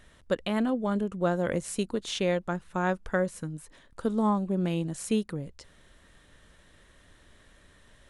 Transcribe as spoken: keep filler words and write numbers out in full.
But Anna wondered whether a secret shared by five persons could long remain a secret.